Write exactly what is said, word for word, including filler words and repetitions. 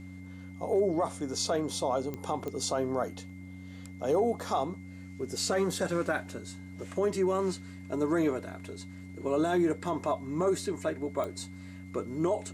are all roughly the same size and pump at the same rate. They all come with the same set of adapters, the pointy ones and the ring of adapters, that will allow you to pump up most inflatable boats, but not